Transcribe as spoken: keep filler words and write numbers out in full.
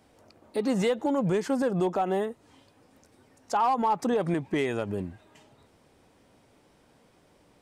এটি যে কোনো ভেষজের দোকানে চাওয়া মাত্রই আপনি পেয়ে যাবেন।